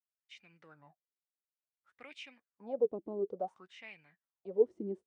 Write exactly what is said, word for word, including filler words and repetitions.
доме. Впрочем, небо попало туда случайно и вовсе не